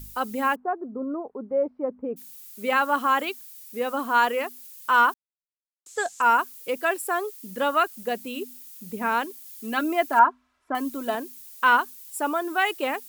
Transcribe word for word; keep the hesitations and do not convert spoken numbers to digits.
अभ्यासक दुनू उद्देश्य थिक व्यावहारिक, व्यवहार्य आ आ एकर संग द्रवक गति, ध्यान, नम्यता, संतुलन आ समन्वय केँ